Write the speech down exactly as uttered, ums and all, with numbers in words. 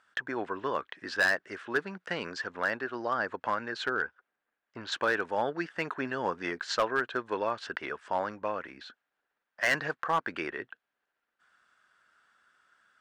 to be overlooked is that if living things have landed alive upon this earth, in spite of all we think we know of the accelerative velocity of falling bodies, and have propagated,